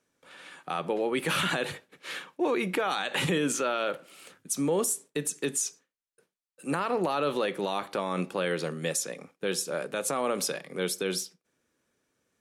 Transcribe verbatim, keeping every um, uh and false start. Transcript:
Uh, but what we got, what we got is uh, it's most it's it's not a lot of like locked on players are missing. There's uh, that's not what I'm saying. There's there's